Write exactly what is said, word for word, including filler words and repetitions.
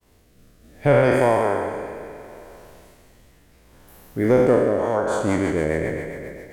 Heavenly Father, we lift up our hearts to you today.